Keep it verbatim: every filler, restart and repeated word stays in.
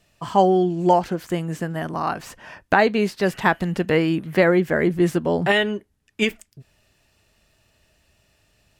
a whole lot of things in their lives. Babies just happen to be very, very visible. And if